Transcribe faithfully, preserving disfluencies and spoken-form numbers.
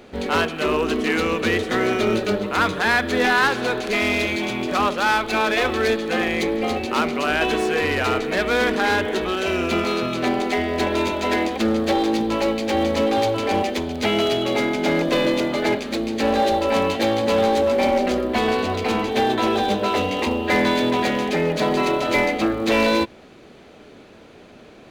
I know that you'll be true. I'm happy as a king, 'cause I've got everything. I'm glad to say I've never had the blues.